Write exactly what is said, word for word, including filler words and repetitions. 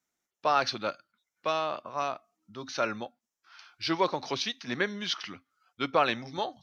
Paradoxalement, je vois qu'en CrossFit, les mêmes muscles, de par les mouvements,